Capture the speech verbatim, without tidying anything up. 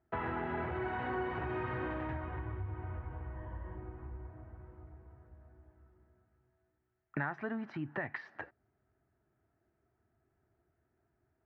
Následující text